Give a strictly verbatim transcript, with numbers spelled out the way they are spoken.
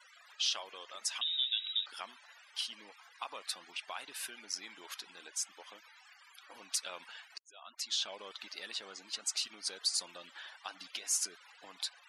Shoutout ans Gramm-Kino Abaton, wo ich beide Filme sehen durfte in der letzten Woche. Und ähm, dieser Anti-Shoutout geht ehrlicherweise nicht ans Kino selbst, sondern an die Gäste und